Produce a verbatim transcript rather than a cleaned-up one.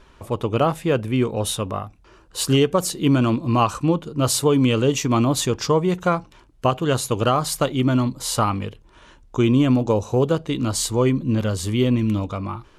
Fotografija dviju osoba. Slijepac imenom Mahmud na svojim je leđima nosio čovjeka patuljastog rasta imenom Samir, koji nije mogao hodati na svojim nerazvijenim nogama.